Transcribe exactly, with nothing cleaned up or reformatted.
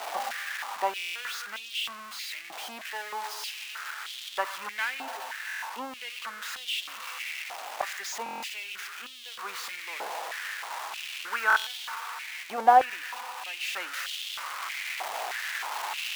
diverse nations and peoples that unite in the confession of the same faith in the risen Lord. We are united by faith.